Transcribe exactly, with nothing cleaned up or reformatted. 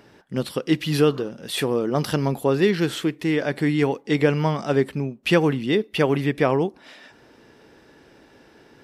notre épisode sur l'entraînement croisé. Je souhaitais accueillir également avec nous Pierre-Olivier, Pierre-Olivier Perlot.